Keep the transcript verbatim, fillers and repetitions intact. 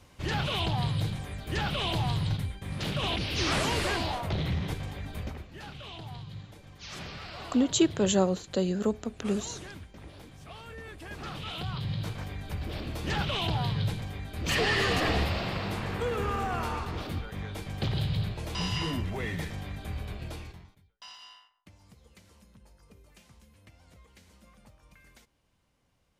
Включи, пожалуйста, Европа плюс.